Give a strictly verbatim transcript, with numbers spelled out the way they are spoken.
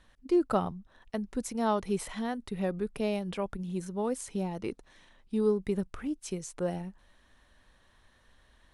"Do come," and putting out his hand to her bouquet and dropping his voice, he added, "You will be the prettiest there."